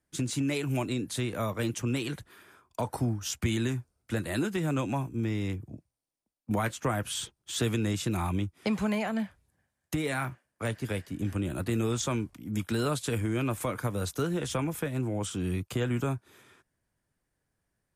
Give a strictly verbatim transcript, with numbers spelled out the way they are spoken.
sin signalhorn ind til at rent tonalt at kunne spille blandt andet det her nummer med White Stripes Seven Nation Army. Imponerende. Det er rigtig, rigtig imponerende, og det er noget, som vi glæder os til at høre, når folk har været afsted her i sommerferien, vores øh, kære lyttere.